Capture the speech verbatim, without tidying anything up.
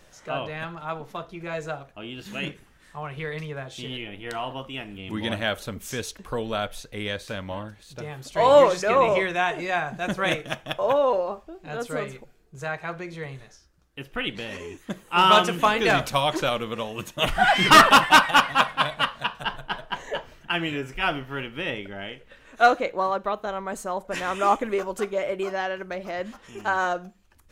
Goddamn, oh. I will fuck you guys up. Oh, you just wait. I want to hear any of that shit. You're going to hear all about the end game. We're going to have some fist prolapse A S M R stuff. Damn straight. Oh, You're just no. going to hear that. Yeah, that's right. oh. That's that right. Sounds... Zach, how big's your anus? It's pretty big. We're um, about to find out. He talks out of it all the time. I mean, it's got to be pretty big, right? Okay, well, I brought that on myself, but now I'm not going to be able to get any of that out of my head. Um,